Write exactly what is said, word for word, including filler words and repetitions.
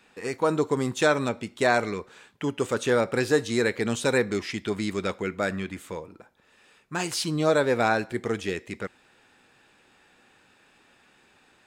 e quando cominciarono a picchiarlo tutto faceva presagire che non sarebbe uscito vivo da quel bagno di folla. Ma il Signore aveva altri progetti per